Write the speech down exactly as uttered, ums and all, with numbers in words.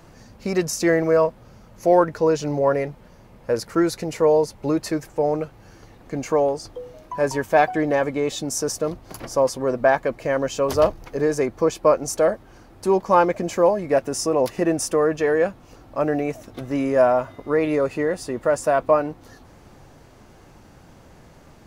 heated steering wheel, forward collision warning, has cruise controls, Bluetooth phone controls, has your factory navigation system. It's also where the backup camera shows up. It is a push button start, dual climate control. You got this little hidden storage area underneath the uh, radio here, so you press that button,